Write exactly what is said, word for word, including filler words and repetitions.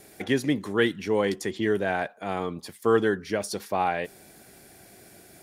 It gives me great joy to hear that, um, to further justify